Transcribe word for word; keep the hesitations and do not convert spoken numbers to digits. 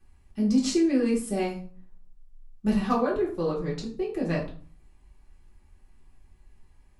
And did she really say, "But how wonderful of her to think of it"?